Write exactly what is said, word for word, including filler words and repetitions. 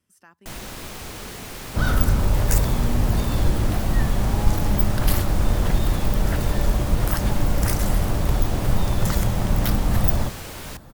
Stopping.